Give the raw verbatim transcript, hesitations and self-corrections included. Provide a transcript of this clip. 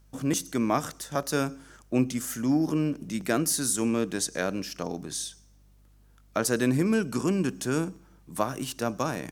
noch nicht gemacht hatte, und die Fluren die ganze Summe des Erdenstaubes. Als er den Himmel gründete, war ich dabei.